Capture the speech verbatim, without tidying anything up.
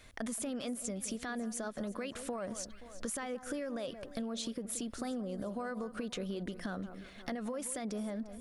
At the same instant, he found himself in a great forest, beside a clear lake, in which he could see plainly the horrible creature he had become, and a voice said to him,